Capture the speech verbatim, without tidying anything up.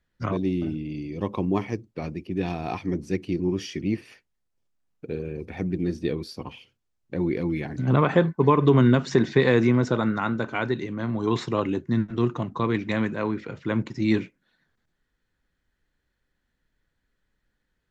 بالنسبة اه لي رقم واحد، بعد كده أحمد زكي، نور الشريف. أه بحب الناس دي أوي الصراحة، أوي أوي يعني. انا بحب برضو من نفس الفئة دي، مثلا عندك عادل امام ويسرا، الاتنين دول كان قابل جامد قوي في افلام كتير.